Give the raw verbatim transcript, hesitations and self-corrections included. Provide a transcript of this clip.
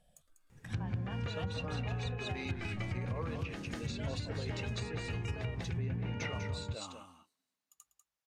Some scientists believe the origin of this oscillating system to be a neutron star.